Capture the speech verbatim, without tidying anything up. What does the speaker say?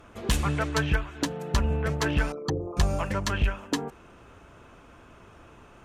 Under pressure, under pressure, under pressure.